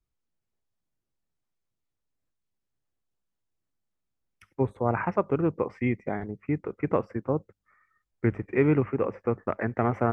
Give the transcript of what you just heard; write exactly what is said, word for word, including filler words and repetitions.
بص، هو على حسب طريقة التقسيط. يعني في في تقسيطات بتتقبل وفي تقسيطات لا. انت مثلا